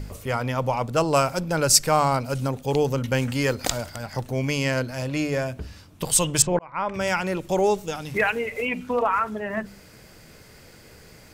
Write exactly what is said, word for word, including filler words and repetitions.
يعني أبو عبد الله عندنا الإسكان، عندنا القروض البنكية الحكومية الأهلية، تقصد بصورة عامة يعني القروض يعني؟ يعني إيه بصورة عامة